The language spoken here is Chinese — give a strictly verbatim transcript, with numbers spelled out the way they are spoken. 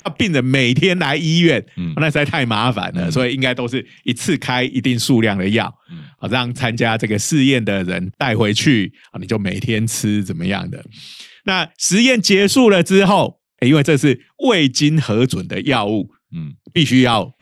病人每天来医院，嗯、那实在太麻烦了，嗯、所以应该都是一次开一定数量的药，嗯、让参加这个试验的人带回去，你就每天吃怎么样的。那实验结束了之后，因为这是未经核准的药物，嗯，必须要